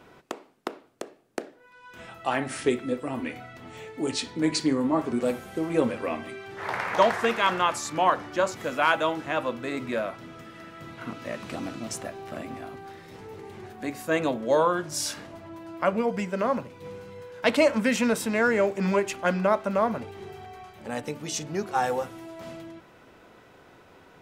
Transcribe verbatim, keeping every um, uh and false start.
I'm fake Mitt Romney, which makes me remarkably like the real Mitt Romney. Don't think I'm not smart just because I don't have a big, uh, oh, dadgummit, what's that thing? Uh, big thing of words. I will be the nominee. I can't envision a scenario in which I'm not the nominee. And I think we should nuke Iowa.